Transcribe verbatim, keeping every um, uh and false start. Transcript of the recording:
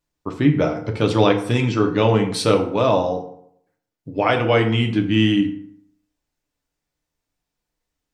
for feedback because they're like, things are going so well. Why do I need to be